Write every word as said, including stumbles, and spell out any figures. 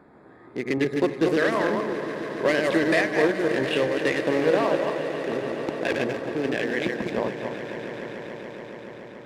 You can just flip this around, run it through backwards, and she'll take some of it out. I've been doing that already.